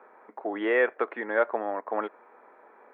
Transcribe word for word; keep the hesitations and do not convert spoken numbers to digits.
cubierto, que uno iba como, como